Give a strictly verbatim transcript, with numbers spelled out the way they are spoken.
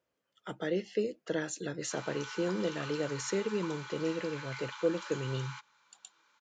Aparece tras la desaparición de la Liga de Serbia y Montenegro de waterpolo femenino.